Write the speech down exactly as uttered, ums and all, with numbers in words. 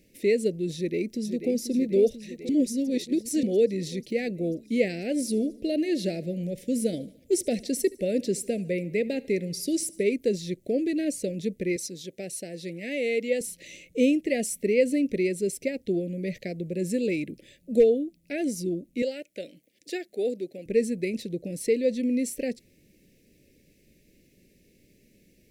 defesa dos direitos do consumidor usou os rumores de que a Gol e a Azul planejavam uma fusão. Os participantes também debateram suspeitas de combinação de preços de passagem aéreas entre as três empresas que atuam no mercado brasileiro, Gol, Azul e Latam. De acordo com o presidente do Conselho Administrativo